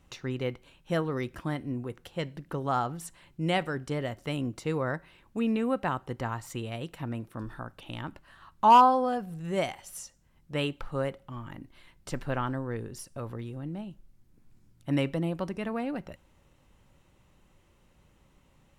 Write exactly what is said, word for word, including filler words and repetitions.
treated Hillary Clinton with kid gloves, never did a thing to her. We knew about the dossier coming from her camp. All of this they put on to put on a ruse over you and me. And they've been able to get away with it.